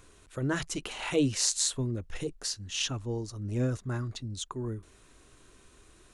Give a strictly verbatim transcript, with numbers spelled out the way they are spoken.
Frenetic haste swung the picks and shovels, and the earth mountains grew.